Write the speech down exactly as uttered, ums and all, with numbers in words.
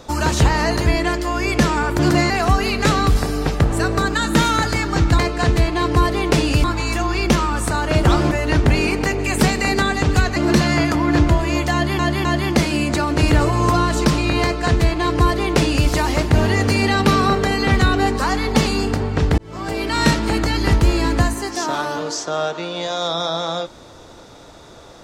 पूरा शहर मेरा कोई ना तुले होई ना ज़माना ज़ालिम ता कदे ना मरनी वीर होई ना सारे रंग मेरे प्रीत किसे दे नाल कद खुले हुण कोई डर डर नहीं जांदी रहू आशिकी है कदे ना मरनी चाहे तुरदी रवां मिलना वे घर नहीं कोई ना इत्थे जल्दियां दसदा सानू सारियां